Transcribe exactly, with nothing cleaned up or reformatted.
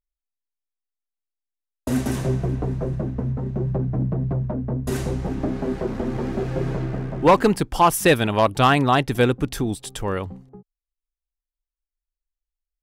Welcome to part seven of our Dying Light Developer Tools tutorial.